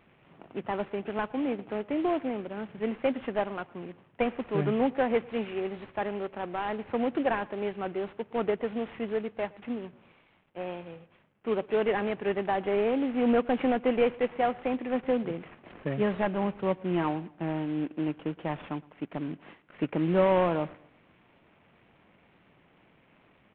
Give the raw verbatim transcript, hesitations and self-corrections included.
E estava sempre lá comigo. Então, eu tenho boas lembranças. Eles sempre estiveram lá comigo. O tempo todo. Sim. Nunca restringi eles de estarem no meu trabalho. Sou muito grata mesmo a Deus por poder ter os meus filhos ali perto de mim. É, tudo, a, priori, a minha prioridade é eles e o meu cantinho ateliê especial sempre vai ser o deles. Sim. E eles já dão a sua opinião hum, naquilo que acham que fica, que fica melhor? Ou...